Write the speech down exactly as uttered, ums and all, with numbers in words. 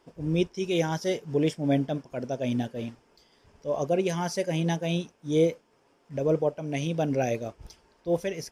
उम्मीद थी कि यहाँ से बुलिश मोमेंटम पकड़ता कहीं ना कहीं। तो अगर यहाँ से कहीं ना कहीं ये डबल बॉटम नहीं बन रहेगा तो फिर इस